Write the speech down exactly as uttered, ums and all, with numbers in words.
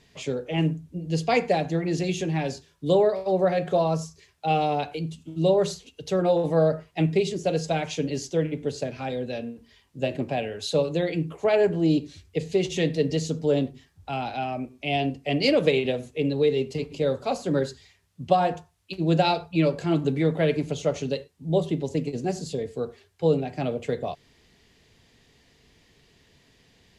And despite that, the organization has lower overhead costs, uh, lower turnover, and patient satisfaction is thirty percent higher than, than competitors. So they're incredibly efficient and disciplined uh, um, and, and innovative in the way they take care of customers, but without, you know, kind of the bureaucratic infrastructure that most people think is necessary for pulling that kind of a trick off.